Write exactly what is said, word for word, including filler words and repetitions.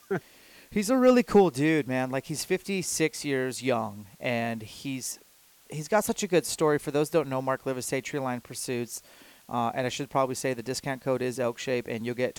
He's a really cool dude, man. Like, he's fifty-six years young, and he's he's got such a good story. For those who don't know, Mark Livesay, Treeline Pursuits, uh, and I should probably say the discount code is Elkshape, and you'll get